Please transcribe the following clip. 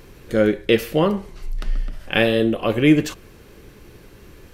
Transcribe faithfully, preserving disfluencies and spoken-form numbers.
go F one, and I could either